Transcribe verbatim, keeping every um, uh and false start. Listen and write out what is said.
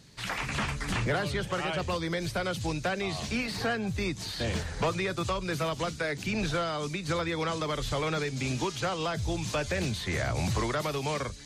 Gràcies per aquests aplaudiments tan espontanis i sentits. Sí. Bon dia a tothom des de la planta quinze al mig de la Diagonal de Barcelona. Benvinguts a La Competència, un programa d'humor